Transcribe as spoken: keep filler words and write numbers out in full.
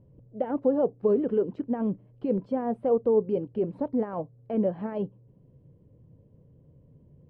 đã phối hợp với lực lượng chức năng kiểm tra xe ô tô biển kiểm soát Lào N hai